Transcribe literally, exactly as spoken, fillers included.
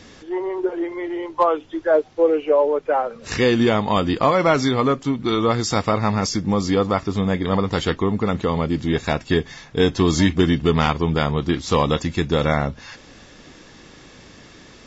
زمین داریم میریم بازدید از پروژه ها و درمون. خیلی هم عالی. آقای وزیر، حالا تو راه سفر هم هستید، ما زیاد وقتتون نگیریم. اولا تشکر میکنم که آمدید روی خط که توضیح بدید به مردم در مورد سوالاتی که دارن.